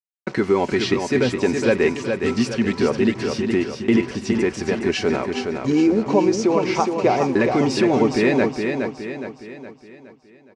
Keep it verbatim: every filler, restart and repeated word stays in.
Que veut empêcher Sebastian Sladek, le distributeur d'électricité, Elektrizitätswerke Schönau. La Commission européenne